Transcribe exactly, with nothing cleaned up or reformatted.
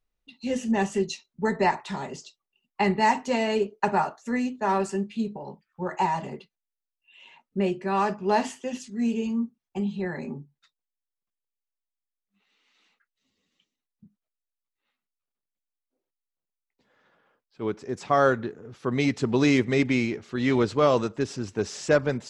his message were baptized. And that day, about three thousand people were added. May God bless this reading and hearing. So it's it's hard for me to believe, maybe for you as well, that this is the seventh